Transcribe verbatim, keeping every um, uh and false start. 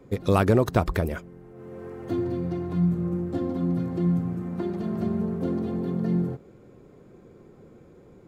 Lagan og tapkanja.